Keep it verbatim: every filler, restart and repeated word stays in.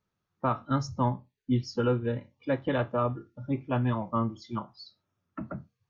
Par instants, il se levait, claquait la table, réclamait en vain du silence.